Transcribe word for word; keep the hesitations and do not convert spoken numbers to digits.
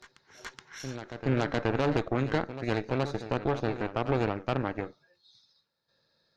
En la catedral de Cuenca realizó las estatuas del retablo del altar mayor.